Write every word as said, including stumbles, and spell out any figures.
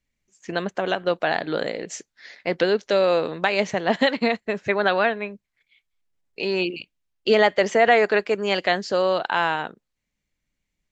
Si no me está hablando para lo del s- el producto, váyase a la verga, segunda warning. Y, y en la tercera yo creo que ni alcanzó a,